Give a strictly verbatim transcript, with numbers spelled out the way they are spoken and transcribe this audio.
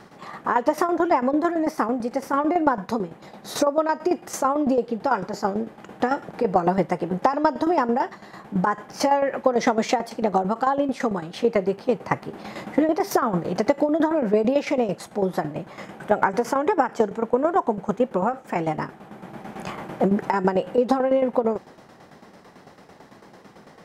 Ultrasound হলো এমন ধরনের সাউন্ড যেটা সাউন্ডের মাধ্যমে শ্রবণাতীত সাউন্ড দিয়ে কিন্তু আল্ট্রাসাউন্ডটাকে বলা হয়ে থাকে, এবং তার মাধ্যমে আমরা বাচ্চার কোনো সমস্যা আছে কিনা গর্ভকালীন সময় সেটা দেখে থাকি। সুতরাং এটা সাউন্ড, এটাতে কোনো ধরনের রেডিয়েশনে এক্সপোজার নেই, সুতরাং আল্ট্রাসাউন্ডে বাচ্চার উপর কোনো রকম ক্ষতির প্রভাব ফেলে না, মানে এই ধরনের কোনো